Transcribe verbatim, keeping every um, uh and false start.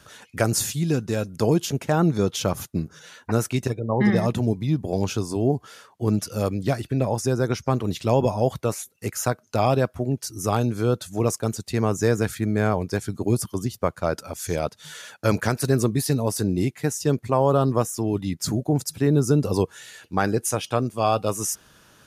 ganz viele der deutschen Kernwirtschaften. Das geht ja genauso mhm. der Automobilbranche so. Und ähm, ja, ich bin da auch sehr, sehr gespannt. Und ich glaube auch, dass exakt da der Punkt sein wird, wo das ganze Thema sehr, sehr viel mehr und sehr viel größere Sichtbarkeit erfährt. Ähm, kannst du denn so ein bisschen aus den Nähkästchen plaudern, was so die Zukunftspläne sind? Also mein letzter Stand war, dass es